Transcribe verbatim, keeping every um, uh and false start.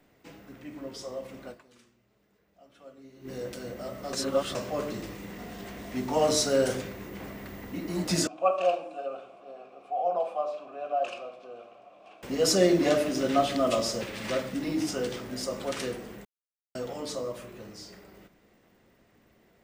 the people of South Africa can actually uh, uh, support it, because uh, it is important uh, uh, for all of us to realize that uh, the S A N D F is a national asset that needs uh, to be supported by all South Africans.